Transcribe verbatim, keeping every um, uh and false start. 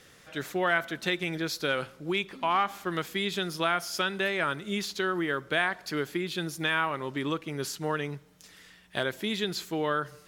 Chapter four, after taking just a week off from Ephesians last Sunday on Easter, we are back to Ephesians now, and we'll be looking this morning at Ephesians four,